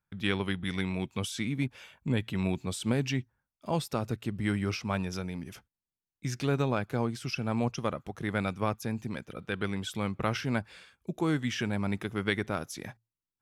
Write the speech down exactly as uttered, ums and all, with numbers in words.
Dijelovi bili mutno sivi, neki mutno smeđi, a ostatak je bio još manje zanimljiv. Izgledala je kao isušena močvara pokrivena dva centimetra debelim slojem prašine u kojoj više nema nikakve vegetacije.